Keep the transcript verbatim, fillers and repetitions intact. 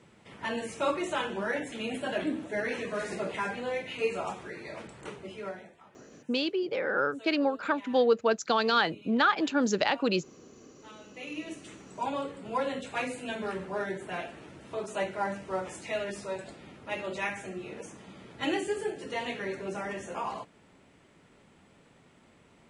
And this focus on words means that a very diverse vocabulary pays off for you if you are a hip-hop artist. Maybe they're getting more comfortable with what's going on, not in terms of equities. Um, they use almost more than twice the number of words that folks like Garth Brooks, Taylor Swift, Michael Jackson use. And this isn't to denigrate those artists at all.